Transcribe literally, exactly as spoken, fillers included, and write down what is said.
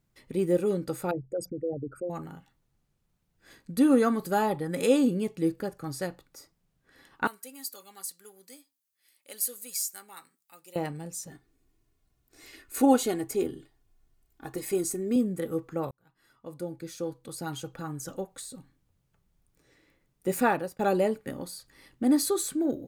rider runt och fightas med väderkvarnar. Du och jag mot världen är inget lyckat koncept. Antingen stångar man sig blodig eller så vissnar man av grämelse. Få känner till att det finns en mindre upplaga av Don Quixote och Sancho Panza också. Det färdas parallellt med oss, men är så små